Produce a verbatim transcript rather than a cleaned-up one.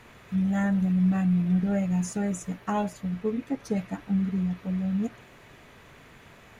Finlandia, Alemania, Noruega, Suecia, Austria, República Checa, Hungría, Polonia